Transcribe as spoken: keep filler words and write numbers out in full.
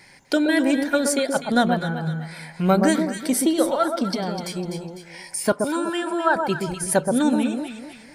تو میں بھی تھا اسے اپنا بنانا، مگر کسی اور کی جان تھی وہ، سپنوں میں وہ آتی تھی، سپنوں میں